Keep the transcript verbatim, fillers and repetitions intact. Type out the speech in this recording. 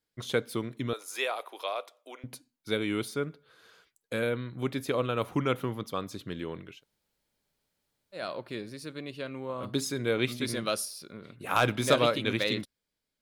Schätzungen immer sehr akkurat und seriös sind, ähm, wurde jetzt hier online auf hundertfünfundzwanzig Millionen geschätzt. Ja, okay, siehst du, bin ich ja nur ein bisschen in der richtigen, ein bisschen was, äh, ja, du bist aber in der richtigen Welt.